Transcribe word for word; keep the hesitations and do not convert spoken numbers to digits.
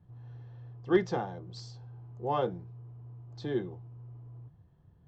Three times. One, two,